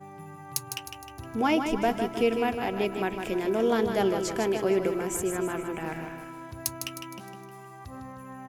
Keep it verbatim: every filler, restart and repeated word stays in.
Mwai Kibaki ker mar adek mar Kenya noland jaloch kane oyudo masira mar ndara.